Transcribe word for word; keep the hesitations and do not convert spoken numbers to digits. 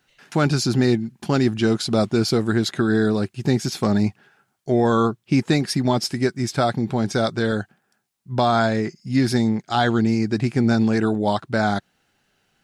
Fuentes has made plenty of jokes about this over his career. Like, he thinks it's funny, or he thinks he wants to get these talking points out there by using irony that he can then later walk back.